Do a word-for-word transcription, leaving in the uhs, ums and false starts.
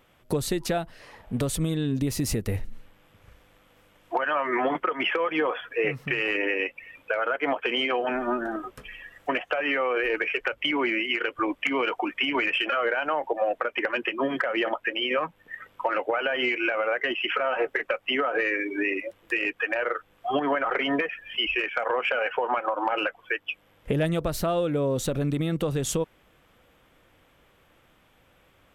cosecha dos mil diecisiete? Bueno, muy promisorios. Este, uh-huh. La verdad que hemos tenido un, un estadio de vegetativo y, y reproductivo de los cultivos y de llenado de grano como prácticamente nunca habíamos tenido, con lo cual hay, la verdad que hay cifradas expectativas de, de, de tener muy buenos rindes si se desarrolla de forma normal la cosecha. El año pasado los rendimientos de soja